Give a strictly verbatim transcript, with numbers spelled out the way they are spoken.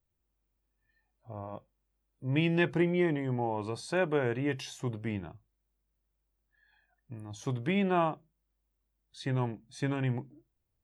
Mi ne primjenjujemo za sebe riječ sudbina. Sudbina sinonim